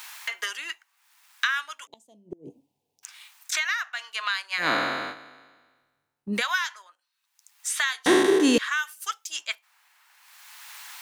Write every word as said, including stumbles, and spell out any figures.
de rue Amadou Assane Ndoye cela bange ma nyaa ndewa ɗon sa juuti ha fotti e